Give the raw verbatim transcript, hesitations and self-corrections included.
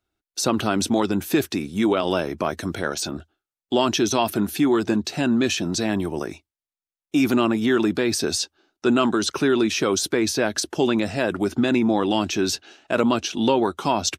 sometimes more than fifty U L A by comparison, launches often fewer than ten missions annually. Even on a yearly basis, the numbers clearly show SpaceX pulling ahead with many more launches at a much lower cost